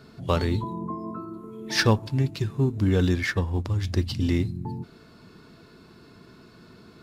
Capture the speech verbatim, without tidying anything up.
পারে স্বপ্নে কেহ বিড়ালের সহবাস দেখিলে